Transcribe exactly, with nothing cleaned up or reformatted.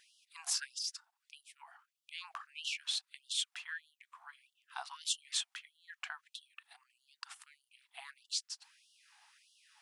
Incest, therefore, being pernicious in a superior degree, has also a superior turpitude and mean to find annexed.